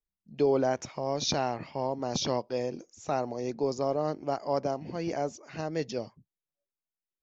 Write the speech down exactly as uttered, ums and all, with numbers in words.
دولتها، شهرها، مشاغل، سرمایه‌گذاران و آدمهایی از همه جا